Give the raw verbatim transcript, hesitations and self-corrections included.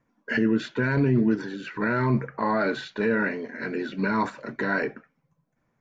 He was standing with his round eyes staring and his mouth agape.